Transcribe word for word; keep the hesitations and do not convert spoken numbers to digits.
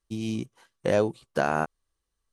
E é algo que tá